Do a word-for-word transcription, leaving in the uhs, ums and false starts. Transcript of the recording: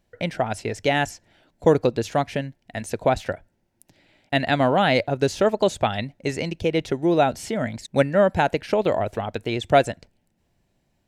intraosseous gas, cortical destruction, and sequestra. An M R I of the cervical spine is indicated to rule out syrinx when neuropathic shoulder arthropathy is present.